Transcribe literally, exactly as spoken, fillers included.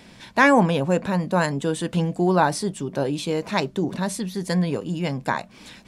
当然我们也会判断就是评估啦事主的一些态度，他是不是真的有意愿改。